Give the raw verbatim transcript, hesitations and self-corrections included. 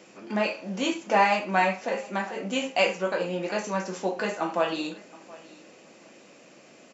My this guy, my first, my first, this ex broke up with me because he wants to focus on poly.